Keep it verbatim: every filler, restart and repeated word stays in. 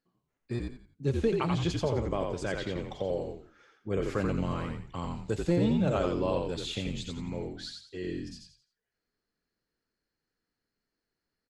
it, the thing, I was just talking about this actually on a call with a friend of mine. Um, the thing that I love that's changed the most is